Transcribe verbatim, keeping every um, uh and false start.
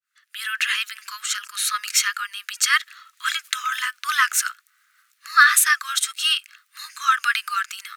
मेरो ड्राइभिङ कौशलको समीक्षा गर्ने विचार अलिक डरलाग्दो लाग्छ। म आशा गर्छु कि म गडबडी गर्दिनँ।